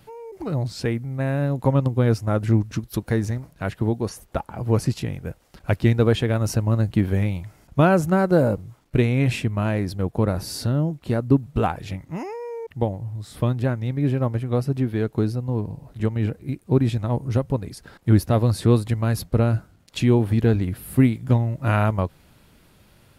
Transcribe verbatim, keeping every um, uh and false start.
Não sei, não. Como eu não conheço nada de Jujutsu Kaisen, acho que eu vou gostar. Vou assistir ainda. Aqui ainda vai chegar na semana que vem. Mas nada preenche mais meu coração que a dublagem. Hum, bom, os fãs de anime geralmente gostam de ver a coisa no idioma original japonês. Eu estava ansioso demais pra te ouvir ali. Free Gon... Ah, mas